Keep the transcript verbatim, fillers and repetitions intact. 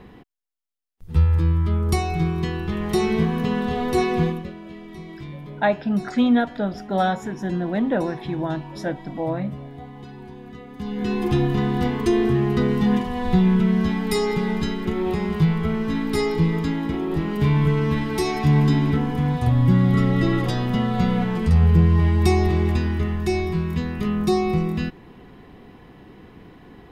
I can clean up those glasses in the window if you want, said the boy.